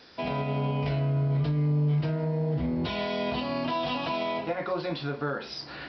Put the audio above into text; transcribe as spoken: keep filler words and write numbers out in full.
Then it goes into the verse.